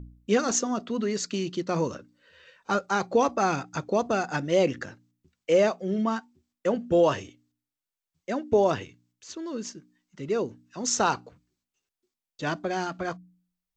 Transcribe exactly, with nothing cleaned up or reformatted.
em relação a tudo isso que está rolando. A, a, Copa, a Copa América é, uma, é um porre. É um porre. Isso não, isso, entendeu? É um saco. Já para